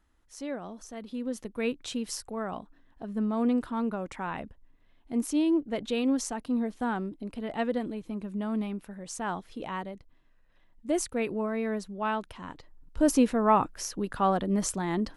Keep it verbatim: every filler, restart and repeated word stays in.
Cyril said he was the great chief squirrel of the Moaning Congo tribe, and seeing that Jane was sucking her thumb and could evidently think of no name for herself, he added, "This great warrior is Wildcat, Pussy for Rocks, we call it in this land,